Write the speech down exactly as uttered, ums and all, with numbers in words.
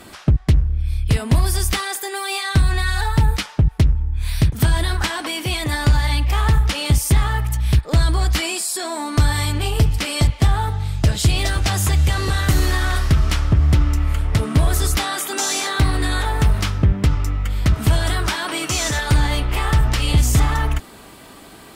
Your moves are stars nog gärna. Vad de abivena länka. Vi är sagt, labot vi så mig vet om. Jag kina passa kamana. Och moves are stars nog gärna. Vad de abivena länka. Vi är sagt.